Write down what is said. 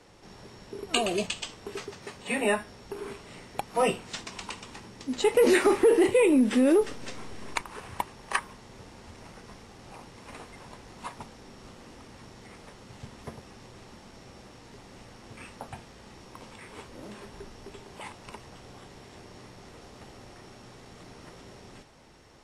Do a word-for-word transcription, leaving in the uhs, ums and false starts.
Oh. Junior. Wait. The chicken's over there, you goof.